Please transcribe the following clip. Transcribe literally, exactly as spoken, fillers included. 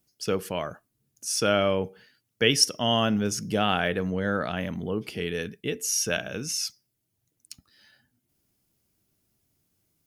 so far. So based on this guide and where I am located, it says